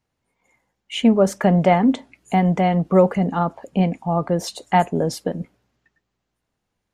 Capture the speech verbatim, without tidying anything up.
She was condemned and then broken up in August at Lisbon.